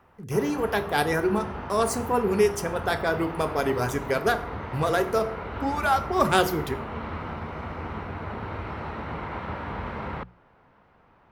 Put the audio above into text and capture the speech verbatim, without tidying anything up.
धेरैवटा कार्यहरूमा असफल हुने क्षमताका रूपमा परिभाषित गर्दा मलाई त पुरा पो हाँस उठ्यो।